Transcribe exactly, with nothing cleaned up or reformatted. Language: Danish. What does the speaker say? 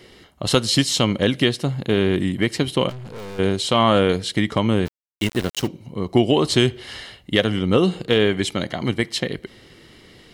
Og så til sidst, som alle gæster øh, i Vægttabshistorie, øh, så øh, skal de komme med et eller to øh, gode råd til jer, der lytter med, øh, hvis man er i gang med et vægttab.